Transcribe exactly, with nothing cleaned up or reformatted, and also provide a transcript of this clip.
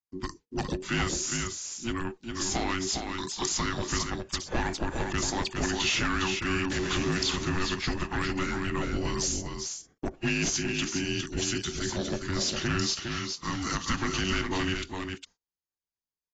with obvious, you know, you know, signs, signs, let's say obvious, obvious, obvious like going to Sherry or being in cahoots with whoever killed the Grey Man, you know, all this, what we seem to be, we seem to think are obvious clues, um, have they really led on it, on it.